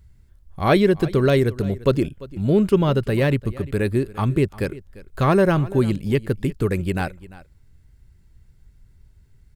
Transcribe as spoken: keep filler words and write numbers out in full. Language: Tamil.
ஆயிரத்து தொள்ளாயிரத்து முப்பதில் மூன்று மாத தயாரிப்புக்குப் பிறகு அம்பேத்கர் காலராம் கோயில் இயக்கத்தைத் தொடங்கினார்.